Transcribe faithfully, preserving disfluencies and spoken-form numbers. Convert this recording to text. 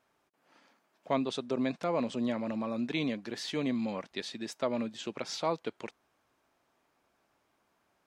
Quando s'addormentavano sognavano malandrini, aggressioni e morti, e si destavano di soprassalto e portavano